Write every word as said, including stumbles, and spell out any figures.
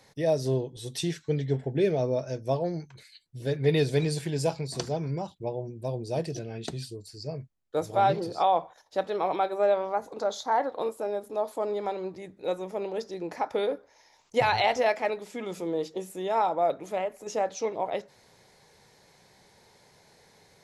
Ja, so, so tiefgründige Probleme, aber äh, warum, wenn, wenn ihr, wenn ihr so viele Sachen zusammen macht, warum, warum seid ihr dann eigentlich nicht so zusammen? Das Woran frage ich liegt mich es? auch. Ich habe dem auch immer gesagt, aber was unterscheidet uns denn jetzt noch von jemandem, die, also von einem richtigen Couple? Ja, er hätte ja keine Gefühle für mich. Ich so, ja, aber du verhältst dich halt schon auch echt